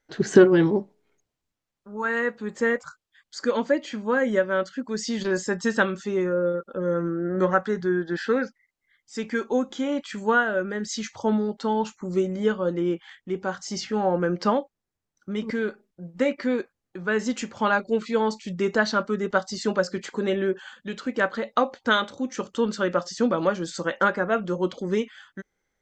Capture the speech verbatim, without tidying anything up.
tout seul vraiment. Ouais, peut-être. Parce que en fait, tu vois, il y avait un truc aussi, je, ça, tu sais, ça me fait euh, euh, me rappeler de, de choses. C'est que, ok, tu vois, euh, même si je prends mon temps, je pouvais lire euh, les, les partitions en même temps, mais que dès que, vas-y, tu prends la confiance, tu te détaches un peu des partitions parce que tu connais le, le truc, après, hop, t'as un trou, tu retournes sur les partitions, bah moi, je serais incapable de retrouver